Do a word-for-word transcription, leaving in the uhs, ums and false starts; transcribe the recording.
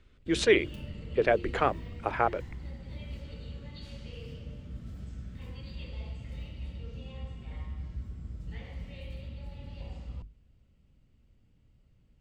You see, it had become a habit.